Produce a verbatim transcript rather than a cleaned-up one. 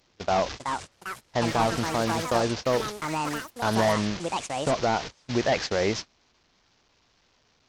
about ten thousand times the size of Salt, and then, and then with X-rays. Got that with X-rays,